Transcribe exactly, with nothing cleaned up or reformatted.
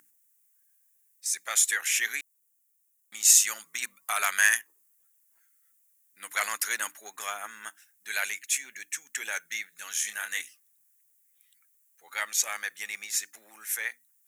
C'est Pasteur Chéri, mission Bible à la main. Nous allons entrer dans le programme de la lecture de toute la Bible dans une année. Le programme ça, mes bien-aimés, c'est pour vous le faire.